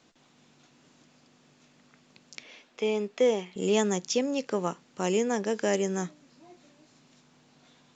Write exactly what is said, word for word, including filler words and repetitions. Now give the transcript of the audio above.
тнт лена темникова полина гагарина